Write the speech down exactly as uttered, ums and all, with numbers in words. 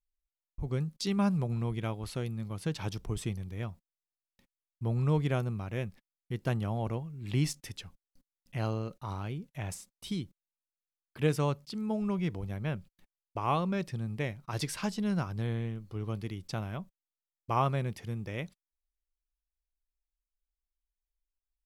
혹은 찜한 목록이라고 써 있는 것을 자주 볼 수 있는데요. 목록이라는 말은 일단 영어로 list죠. 엘 아이 에스 티. 그래서 찜 목록이 뭐냐면 마음에 드는데 아직 사지는 않을 물건들이 있잖아요. 마음에는 드는데